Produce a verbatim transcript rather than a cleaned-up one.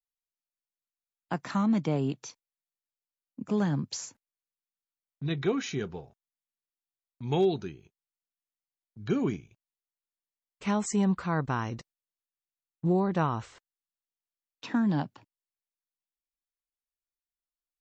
accommodate, glimpse. Negotiable, moldy, gooey. Calcium carbide. Ward off. Turnip.